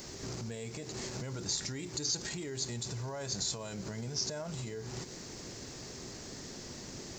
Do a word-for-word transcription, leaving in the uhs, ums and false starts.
make it, remember the street disappears into the horizon, so I'm bringing this down here.